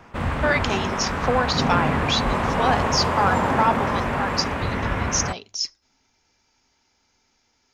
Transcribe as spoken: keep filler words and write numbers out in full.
Hurricanes, forest fires, and floods are a problem in parts of the United States.